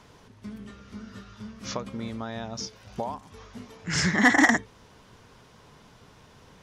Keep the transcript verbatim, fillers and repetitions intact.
Fuck me in my ass. What?